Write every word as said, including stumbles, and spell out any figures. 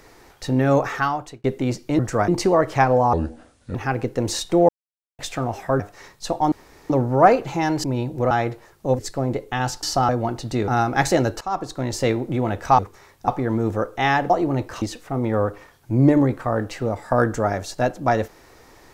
to know how to get these into our catalog and how to get them stored in external hard drive. So on the right hand me, what I'd oh, it's going to ask I want to do. Um, actually on the top it's going to say you want to copy, copy or move or add all you want to copy from your memory card to a hard drive. So that's by default.